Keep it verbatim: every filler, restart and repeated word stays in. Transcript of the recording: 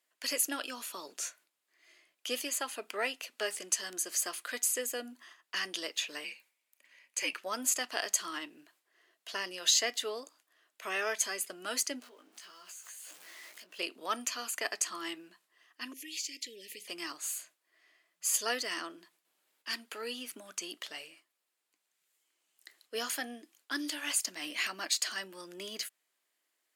But it's not your fault. Give yourself a break, both in terms of self-criticism and literally. Take one step at a time. Plan your schedule, prioritise the most important tasks, complete one task at a time, and reschedule everything else. Slow down and breathe more deeply. We often underestimate how much time we'll need.